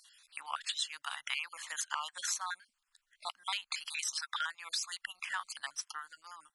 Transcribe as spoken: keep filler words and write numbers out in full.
He watches you by day with his eye the sun. At night he gazes upon your sleeping countenance through the moon.